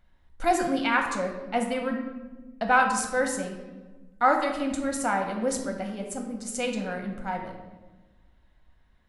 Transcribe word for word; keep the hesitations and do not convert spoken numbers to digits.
Presently after, as they were about dispersing, Arthur came to her side and whispered that he had something to say to her in private.